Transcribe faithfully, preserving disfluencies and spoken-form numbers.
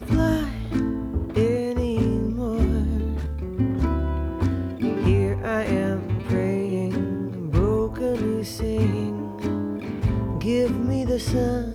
fly anymore. Here I am praying, brokenly saying, give me the sun.